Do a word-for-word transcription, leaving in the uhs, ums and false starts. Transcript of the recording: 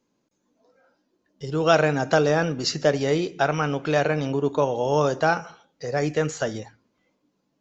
Hirugarren atalean bisitariei arma nuklearren inguruko gogoeta eragiten zaie.